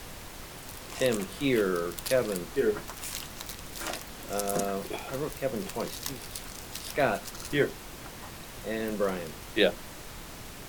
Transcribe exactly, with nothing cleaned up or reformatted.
Tim here, Kevin here. Uh, I wrote Kevin twice. Scott here, and Brian. Yeah.